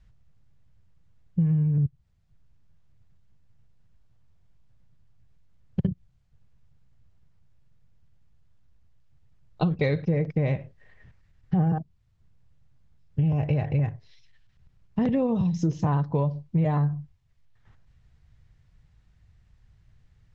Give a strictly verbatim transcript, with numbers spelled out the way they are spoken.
Hmm. Oke, oke, oke. Ah, ya, ya, ya. Aduh, susah aku. Ya,